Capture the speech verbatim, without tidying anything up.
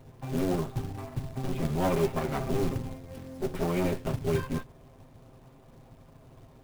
o de moda, o vagabundo, o poeta, a poetisa.